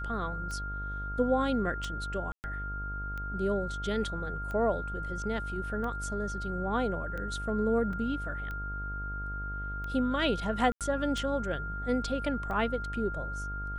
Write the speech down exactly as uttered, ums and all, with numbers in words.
pounds, the wine merchant's daughter. The old gentleman quarrelled with his nephew for not soliciting wine orders from Lord B for him. He might have had seven children and taken private pupils,